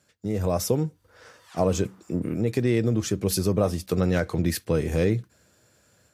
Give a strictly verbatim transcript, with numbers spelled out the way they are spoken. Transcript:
nie hlasom, ale že niekedy je jednoduchšie proste zobraziť to na nejakom displeji, hej?